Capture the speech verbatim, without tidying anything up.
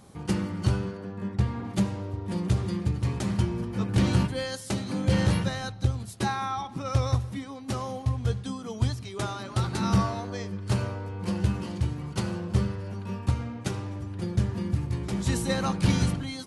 A blue dress, cigarette, bathroom style, perfume, no room to do the whiskey while I rock on, baby. She said, "Oh, keys, please."